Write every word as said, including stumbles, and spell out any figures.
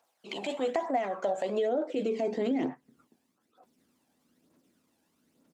Những cái quy tắc nào cần phải nhớ khi đi khai thuế ạ? À?